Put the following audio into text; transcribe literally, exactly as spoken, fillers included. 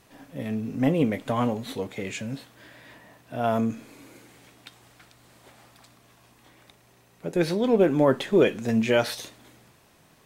in many McDonald's locations. Um, but there's a little bit more to it than just